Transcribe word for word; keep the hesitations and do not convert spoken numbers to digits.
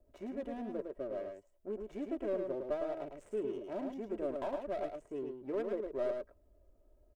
Juvederm Lip Fillers. With Juvederm Volbella X C and Juvederm Ultra X C, your lip look